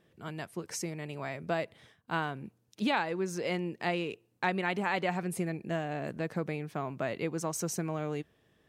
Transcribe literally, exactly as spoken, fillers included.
on Netflix soon anyway. But um, yeah, it was, and I, I mean, I, I haven't seen the, the the Cobain film, but it was also similarly